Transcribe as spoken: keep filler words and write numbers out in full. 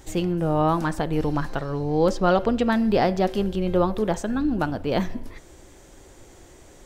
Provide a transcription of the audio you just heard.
Sing dong, masa di rumah terus, walaupun cuman diajakin gini doang tuh udah seneng banget ya.